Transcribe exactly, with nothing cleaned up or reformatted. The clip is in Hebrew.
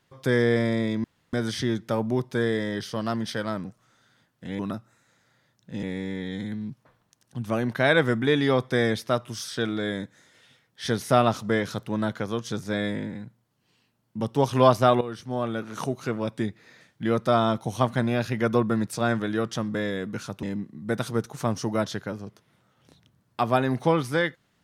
עם איזושהי תרבות שונה משלנו. דברים כאלה, ובלי להיות סטטוס של, של סלח בחתונה כזאת, שזה בטוח לא עזר לו לשמור על ריחוק חברתי. להיות הכוכב כנראה הכי גדול במצרים, ולהיות שם בחתונה, בטח בתקופה משוגעת שכזאת. אבל עם כל זה,